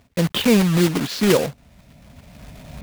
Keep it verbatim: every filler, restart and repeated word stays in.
and Kane knew Lucille.